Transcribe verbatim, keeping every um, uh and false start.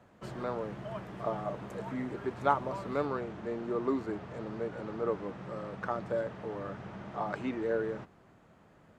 Muscle memory. Um, if you if it's not muscle memory, then you'll lose it in the mid, in the middle of a uh, contact or uh, heated area.